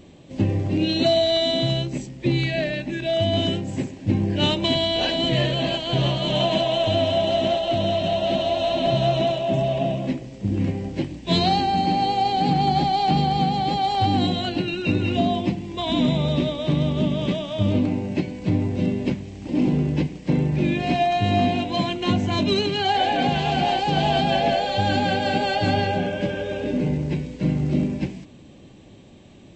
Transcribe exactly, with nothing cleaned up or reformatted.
Las piedras jamás